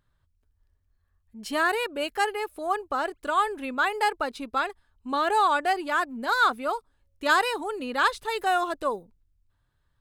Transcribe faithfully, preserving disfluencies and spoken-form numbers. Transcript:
જ્યારે બેકરને ફોન પર ત્રણ રીમાઈન્ડર પછી પણ મારો ઓર્ડર યાદ ન આવ્યો ત્યારે હું નિરાશ થઈ ગયો હતો.